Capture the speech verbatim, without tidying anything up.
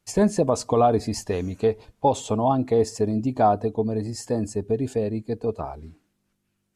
Resistenze vascolari sistemiche possono anche essere indicate come resistenze periferiche totali.